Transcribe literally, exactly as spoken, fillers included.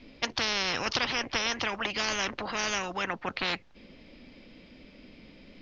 Gente, otra gente entra obligada, empujada o bueno, porque